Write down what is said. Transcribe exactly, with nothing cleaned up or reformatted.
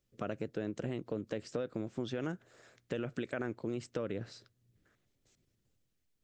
para que tú entres en contexto de cómo funciona, te lo explicarán con historias.